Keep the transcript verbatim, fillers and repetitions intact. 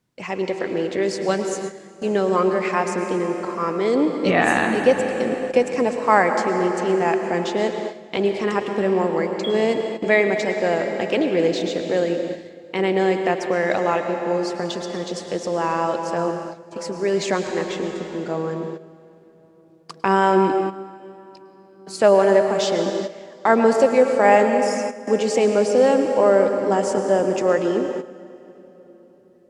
having different majors, once you no longer have something in common, it's, yeah. it gets it gets kind of hard to maintain that friendship, and you kind of have to put in more work to it. Very much like a like any relationship, really. And I know like that's where a lot of people's friendships kind of just fizzle out. So it takes a really strong connection to keep them going. Um. So another question: are most of your friends? Would you say most of them, or less of the majority?